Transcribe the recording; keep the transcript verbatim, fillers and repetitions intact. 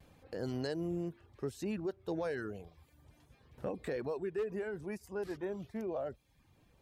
and then proceed with the wiring. Okay, what we did here is we slid it into our